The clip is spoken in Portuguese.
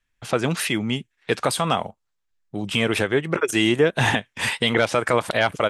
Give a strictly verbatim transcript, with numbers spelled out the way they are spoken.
fazer um filme educacional. O dinheiro já veio de Brasília. E é engraçado que ela, é a frase